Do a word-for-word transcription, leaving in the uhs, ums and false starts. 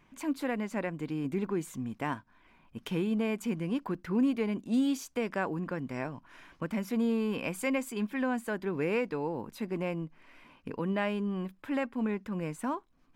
창출하는 사람들이 늘고 있습니다. 개인의 재능이 곧 돈이 되는 이 시대가 온 건데요. 뭐 단순히 에스엔에스 인플루언서들 외에도 최근엔 온라인 플랫폼을 통해서